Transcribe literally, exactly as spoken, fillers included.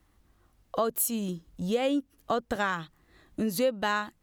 oti, yei, otra, nzweba